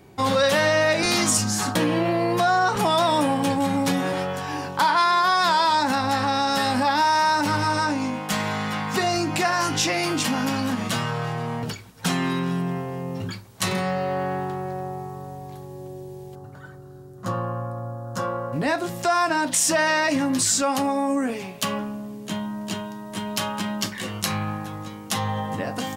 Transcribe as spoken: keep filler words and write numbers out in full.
Change my life. Never thought I'd say I'm sorry.